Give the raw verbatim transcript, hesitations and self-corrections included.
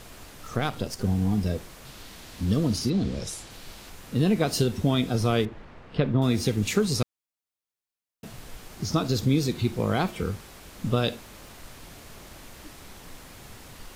crap that's going on that no one's dealing with. And then it got to the point, as I kept going to these different churches, it's not just music people are after, but